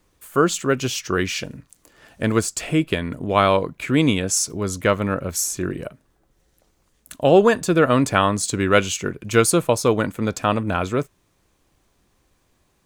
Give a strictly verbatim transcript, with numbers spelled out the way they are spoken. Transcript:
first registration and was taken while Quirinius was governor of Syria. All went to their own towns to be registered. Joseph also went from the town of Nazareth